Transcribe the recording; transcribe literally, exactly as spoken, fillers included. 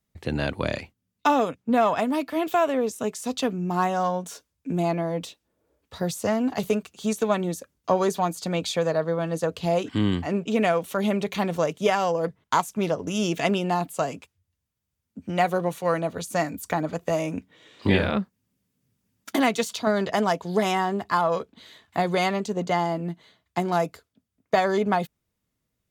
in that way. Oh, no. And my grandfather is like such a mild-mannered person. I think he's the one who's always wants to make sure that everyone is okay. Mm. And, you know, for him to kind of like yell or ask me to leave, I mean, that's like never before, never since kind of a thing. Yeah. And I just turned and like ran out. I ran into the den and like buried my